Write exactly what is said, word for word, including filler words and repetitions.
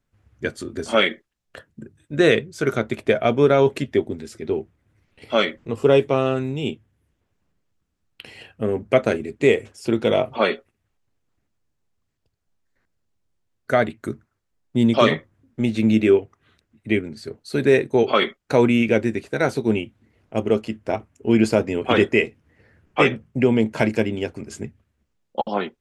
やつです。はい。で、それ買ってきて油を切っておくんですけど、はい。フライパンにあのバター入れて、それからはい。ガーリック、ニンニクのはい。みじん切りを入れるんですよ。それで、こう、はい。香りが出てきたら、そこに油を切ったオイルサーディンを入はい。れて、で、はい。両面カリカリに焼くんですね。はい。